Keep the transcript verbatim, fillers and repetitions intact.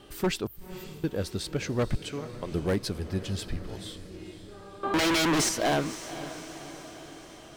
First appointed as the Special Rapporteur on the Rights of Indigenous Peoples. My name is um,